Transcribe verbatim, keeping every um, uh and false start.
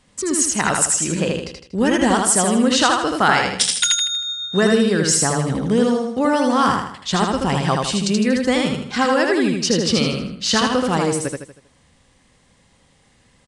tasks you hate. What about selling with Shopify? Whether you're selling a little or a lot, Shopify helps you do your thing. However you cha-ching, Shopify is the